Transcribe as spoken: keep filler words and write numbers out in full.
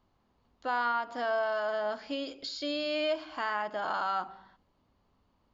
but uh, he, she had a